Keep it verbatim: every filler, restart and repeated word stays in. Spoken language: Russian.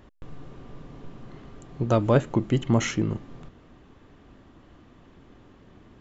добавь купить машину